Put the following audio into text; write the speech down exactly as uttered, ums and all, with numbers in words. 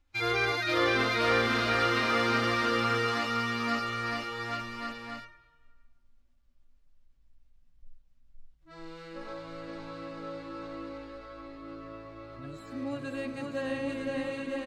Смотри,